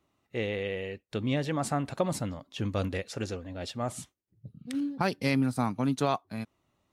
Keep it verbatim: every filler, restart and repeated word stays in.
えー、っと、宮島さん、高松さんの順番でそれぞれお願いします。はい、えー、皆さん、こんにちは。えー